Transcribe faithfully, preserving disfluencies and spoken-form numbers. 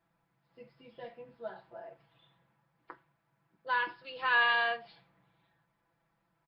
sixty seconds left leg. Last we have